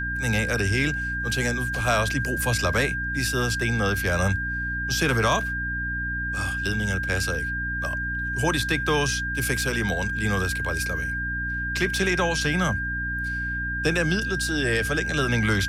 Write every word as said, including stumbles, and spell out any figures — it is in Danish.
af og det hele. Nu tænker jeg, nu har jeg også lige brug for at slappe af. Lige sidde og stene noget i fjerneren. Nu sætter vi det op. Oh, ledningerne passer ikke. Nå, hurtig stikdås, det fikser jeg lige i morgen. Lige nu, der skal jeg bare lige slappe af. Klip til et år senere. Den der midlertidige forlængerledning løs,